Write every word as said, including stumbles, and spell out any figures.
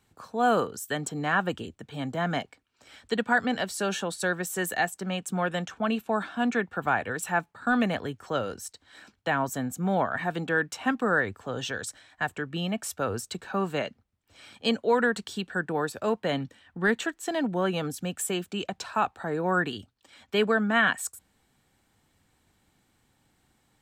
close than to navigate the pandemic. The Department of Social Services estimates more than twenty-four hundred providers have permanently closed. Thousands more have endured temporary closures after being exposed to COVID. In order to keep her doors open, Richardson and Williams make safety a top priority. They wear masks